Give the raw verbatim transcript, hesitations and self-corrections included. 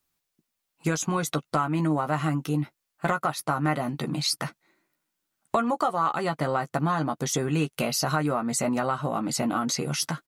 Jos muistuttaa minua vähänkin, rakastaa mädäntymistä. On mukavaa ajatella, että maailma pysyy liikkeessä hajoamisen ja lahoamisen ansiosta.